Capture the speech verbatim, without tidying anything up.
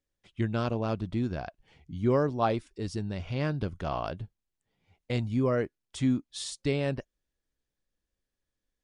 You're not allowed to do that. Your life is in the hand of God, and you are to stand